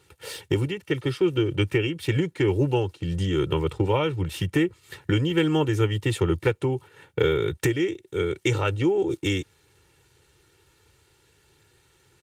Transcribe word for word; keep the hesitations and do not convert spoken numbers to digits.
Et vous dites quelque chose de, de terrible, c'est Luc Rouban qui le dit dans votre ouvrage, vous le citez, le nivellement des invités sur le plateau euh, télé euh, et radio est